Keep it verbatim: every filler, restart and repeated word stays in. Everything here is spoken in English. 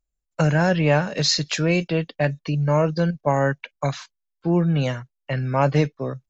Araria is situated at the northern part of Purnia and Madhepur.